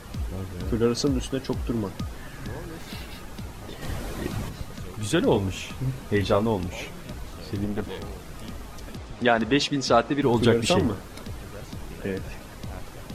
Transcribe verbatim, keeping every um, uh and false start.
Floresa'nın üstüne çok durma. Güzel olmuş. Heyecanlı olmuş. Sevindim. Yani beş bin saatte bir olacak Floresa bir şey. Mı? Evet.